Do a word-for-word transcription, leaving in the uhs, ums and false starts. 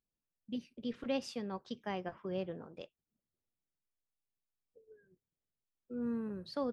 リ、リフレッシュの機会が増えるので。うん、そう